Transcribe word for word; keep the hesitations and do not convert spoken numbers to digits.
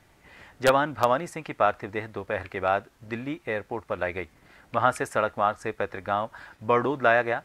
जवान भवानी सिंह की पार्थिव देह दोपहर के बाद दिल्ली एयरपोर्ट पर लाई गई। वहां से सड़क मार्ग से पैतृक गांव बड़ौद लाया गया।